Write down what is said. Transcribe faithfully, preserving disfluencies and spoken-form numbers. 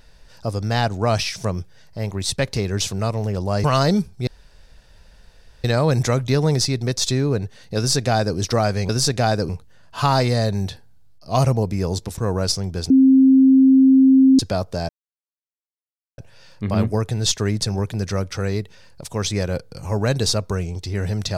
of a mad rush from angry spectators from not only a life crime, you know, and drug dealing, as he admits to. And, you know, this is a guy that was driving, this is a guy that high-end automobiles before a wrestling business. It's about that. Mm-hmm. By working the streets and working the drug trade. Of course, he had a horrendous upbringing to hear him tell.